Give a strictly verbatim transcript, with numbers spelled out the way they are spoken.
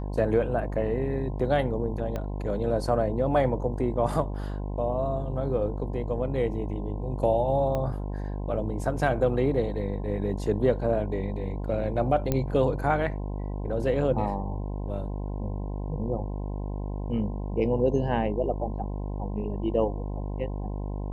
rèn luyện lại cái tiếng Anh của mình thôi anh ạ. Kiểu như là sau này nhỡ may mà công ty có có nói gỡ công ty có vấn đề gì thì mình cũng có gọi là mình sẵn sàng tâm lý để để để để chuyển việc hay là để để nắm bắt những cái cơ hội khác ấy thì nó dễ hơn. À, vâng. Đúng rồi. Ừ. Cái ngôn ngữ thứ hai rất là quan trọng, hầu như là đi đâu cũng cần thiết.